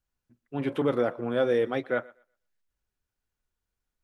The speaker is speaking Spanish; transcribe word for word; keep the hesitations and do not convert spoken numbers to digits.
un youtuber de la comunidad de Minecraft.